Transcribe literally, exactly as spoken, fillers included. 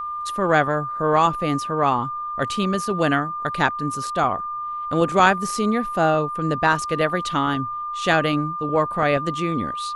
Forever, hurrah fans, hurrah. Our team is a winner, our captain's a star. And we'll drive the senior foe from the basket every time, shouting the war cry of the juniors.